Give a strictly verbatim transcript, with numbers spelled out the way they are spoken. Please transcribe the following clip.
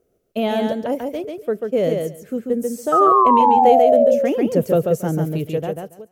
And I think for kids who've been so, I mean, they've been trained to focus on the future. That's what